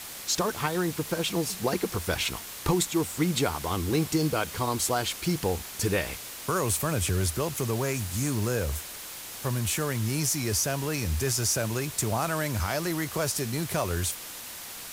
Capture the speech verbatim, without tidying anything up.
Start hiring professionals like a professional. Post your free job on linkedin dot com slash people today. Burrow's furniture is built for the way you live. From ensuring easy assembly and disassembly to honoring highly requested new colors,